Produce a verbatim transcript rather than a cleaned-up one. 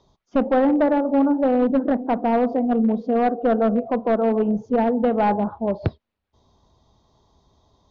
Se pueden ver algunos de ellos rescatados en el Museo Arqueológico Provincial de Badajoz.